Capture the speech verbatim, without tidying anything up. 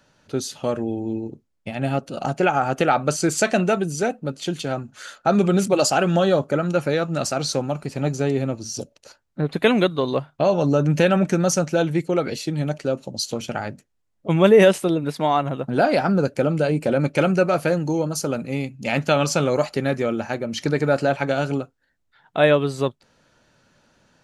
تسهر و يعني هت... هتلعب هتلعب بس السكن ده بالذات ما تشيلش هم. اما بالنسبه لاسعار الميه والكلام ده، فهي يا ابني اسعار السوبر ماركت هناك زي هنا بالظبط. انت بتتكلم جد والله؟ اه والله، ده انت هنا ممكن مثلا تلاقي الفي كولا ب عشرين، هناك تلاقيها ب خمستاشر عادي. امال ايه يا اسطى اللي بنسمعه عنها ده؟ لا يا عم، ده الكلام ده اي كلام. الكلام ده بقى فاهم جوه مثلا ايه، يعني انت مثلا لو رحت نادي ولا حاجه، مش كده كده هتلاقي الحاجه اغلى. ايوه بالظبط.